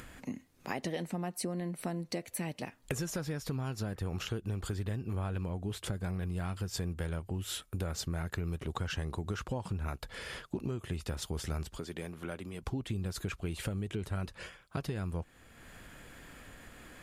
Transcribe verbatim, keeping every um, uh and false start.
Weitere Informationen von Dirk Zeitler. Es ist das erste Mal seit der umstrittenen Präsidentenwahl im August vergangenen Jahres in Belarus, dass Merkel mit Lukaschenko gesprochen hat. Gut möglich, dass Russlands Präsident Wladimir Putin das Gespräch vermittelt hat, hatte er am Wochenende